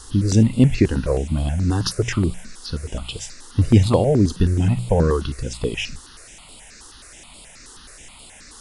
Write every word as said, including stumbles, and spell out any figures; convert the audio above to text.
He is an impudent old man, and that's the truth, said the Duchess, and he has always been my thorough detestation.